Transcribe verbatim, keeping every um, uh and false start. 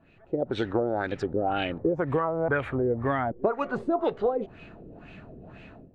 Camp is a grind. It's a grind. It's a grind. Definitely a grind. But with the simple play.